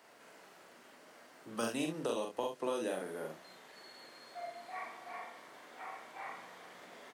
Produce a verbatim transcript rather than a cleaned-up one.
Venim de la Pobla Llarga.